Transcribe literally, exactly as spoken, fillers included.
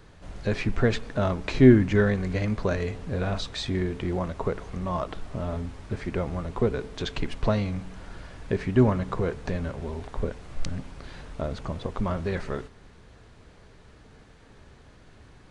if you press um, Q during the gameplay, it asks you, do you want to quit or not? Um, if you don't want to quit, it just keeps playing. If you do want to quit, then it will quit. Right? Uh, there's console command there for